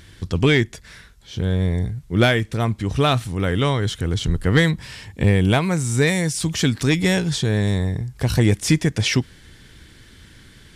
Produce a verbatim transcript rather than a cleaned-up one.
זאת הברית, שאולי טראמפ יוחלף ואולי לא, יש כאלה שמקווים. למה זה סוג של טריגר שככה יצית את השוק?